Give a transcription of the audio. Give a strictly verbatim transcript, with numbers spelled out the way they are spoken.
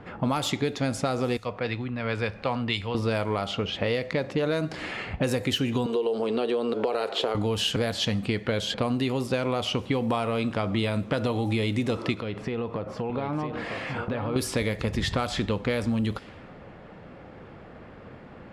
A másik ötven százaléka pedig úgynevezett tandíj hozzájárulásos helyeket jelent. Ezek is úgy gondolom, hogy nagyon barátságos, versenyképes tandíj hozzájárulások, jobbára inkább ilyen pedagógiai, didaktikai célokat szolgálnak, de ha összegeket is társítok ehhez, mondjuk